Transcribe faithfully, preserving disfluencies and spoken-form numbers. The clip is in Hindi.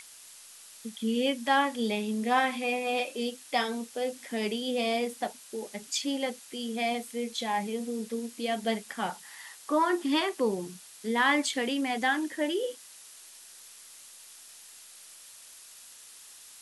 घेरदार लहंगा है, एक टांग पर खड़ी है, सबको अच्छी लगती है, फिर चाहे हो धूप या बरखा। कौन है वो? लाल छड़ी मैदान खड़ी।